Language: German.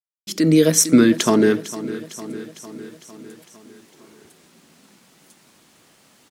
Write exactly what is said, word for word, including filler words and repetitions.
Nicht in die Restmülltonne.